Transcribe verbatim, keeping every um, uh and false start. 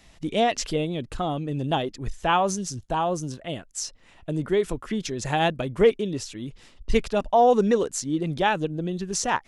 The Ant King had come in the night with thousands and thousands of ants, and the grateful creatures had, by great industry, picked up all the millet seed and gathered them into the sack.